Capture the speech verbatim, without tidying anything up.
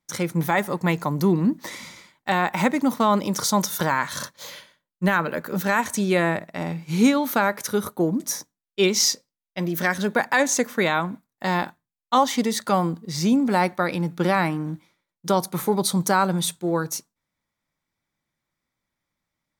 Geef Me vijf ook mee kan doen, uh, heb ik nog wel een interessante vraag. Namelijk, een vraag die uh, uh, heel vaak terugkomt is, en die vraag is ook bij uitstek voor jou, uh, als je dus kan zien blijkbaar in het brein dat bijvoorbeeld zo'n thalumusspoort